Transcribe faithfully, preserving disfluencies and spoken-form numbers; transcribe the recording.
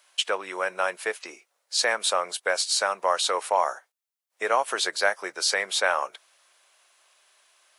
W N nine fifty, Samsung's best soundbar so far. It offers exactly the same sound,